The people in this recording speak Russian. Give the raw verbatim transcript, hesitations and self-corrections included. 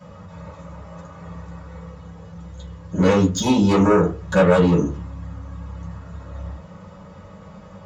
Найти ему говорим.